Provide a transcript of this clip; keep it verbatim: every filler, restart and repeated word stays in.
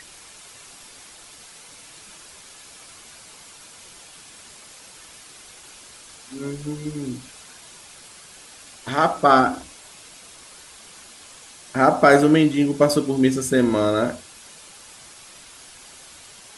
Hum, rapaz, rapaz, o mendigo passou por mim essa semana.